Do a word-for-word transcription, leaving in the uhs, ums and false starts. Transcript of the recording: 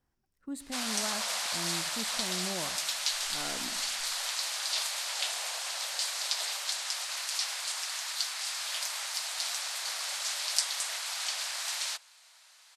who's paying less and who's paying more. Um,